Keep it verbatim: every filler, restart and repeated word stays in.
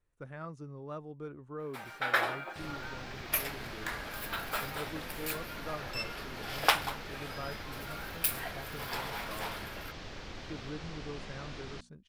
The hounds in the level bit of road beside the high trees going to the building gate. And Edward pulled up the dogcart so the huntsman said goodbye to the huntsman and Captain Bonaparte. She had ridden with those hounds ever since